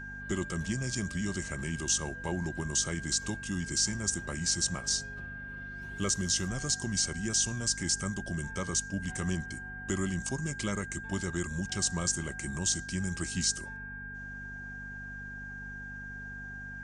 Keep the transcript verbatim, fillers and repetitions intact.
Pero también hay en Río de Janeiro, Sao Paulo, Buenos Aires, Tokio y decenas de países más. Las mencionadas comisarías son las que están documentadas públicamente, pero el informe aclara que puede haber muchas más de las que no se tienen registro.